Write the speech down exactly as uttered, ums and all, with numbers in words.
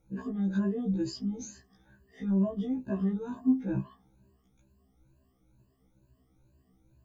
pour la gravure de Smith furent vendus par Edward Cooper.